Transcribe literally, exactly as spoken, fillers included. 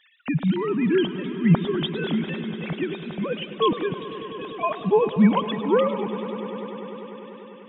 It's surely there's this resource to use and give us as much focus as possible if we want to grow.